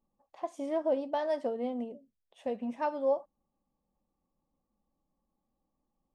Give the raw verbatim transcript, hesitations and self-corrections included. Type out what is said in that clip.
它其实和一般的酒店里水平差不多。